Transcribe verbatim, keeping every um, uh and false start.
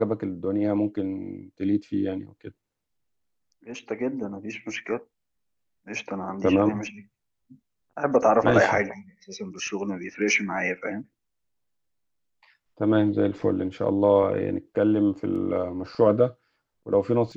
عجبك الدنيا ممكن تليد فيه يعني وكده. قشطة جدا، مفيش مشكلة. قشطة، أنا ما عنديش أي تمام، مشكلة. أحب أتعرف على أي ماشي، حاجة أساسا بالشغل، ما بيفرقش معايا، فاهم. تمام زي الفل. إن شاء الله نتكلم في المشروع ده، ولو في نصيب